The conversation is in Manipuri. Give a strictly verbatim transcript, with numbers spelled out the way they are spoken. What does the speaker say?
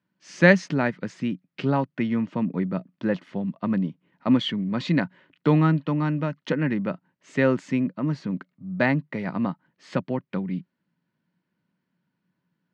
ꯁꯦꯖ ꯂꯥꯏꯚ ꯑꯁꯤ ꯀ꯭ꯂꯥꯎꯗꯇ ꯌꯨꯝꯐꯝ ꯑꯣꯏꯕ ꯄ꯭ꯂꯦꯠꯐꯣꯔꯝ ꯑꯃꯅꯤ ꯑꯃꯁꯨꯡ ꯃꯁꯤꯅ ꯇꯣꯉꯥꯟ ꯇꯣꯉꯥꯟꯕ ꯆꯠꯅꯔꯤꯕ ꯁꯦꯜꯁꯤꯡ ꯑꯃꯁꯨꯡ ꯕꯦꯡꯛ ꯀꯌꯥ ꯑꯃ ꯁꯄꯣꯔꯠ ꯇꯧꯔꯤ꯫